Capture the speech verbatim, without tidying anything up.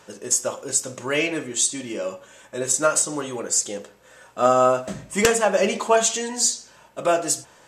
It's the it's the brain of your studio, and it's not somewhere you want to skimp. Uh, if you guys have any questions about this